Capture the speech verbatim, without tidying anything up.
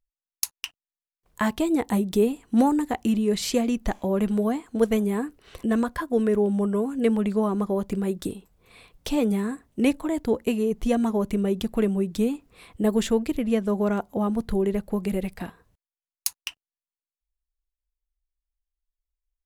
Akenya aingĩ monaga irio cia rita o rĩmwe mũthenya na makagũmĩrwo mũno nĩ mũrigo wa magoti maingĩ. Kenya nĩ ĩkoretwo ĩgĩtia magoti maingĩ kũrĩ mũingĩ na gũcũngĩrĩria thogora wa mũtũrĩre kuongerereka.